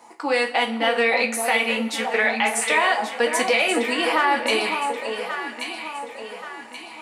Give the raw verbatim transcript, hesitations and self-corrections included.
with another exciting Jupiter Extra, but today we have a